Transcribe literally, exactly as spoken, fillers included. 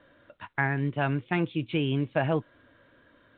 And um, thank you, Jean, for helping